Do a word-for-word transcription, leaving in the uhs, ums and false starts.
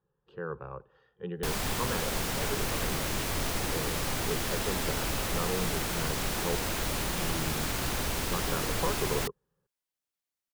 care about, and you're going to come at it every time. And I think that not only does that help you knock it out of the park a little bit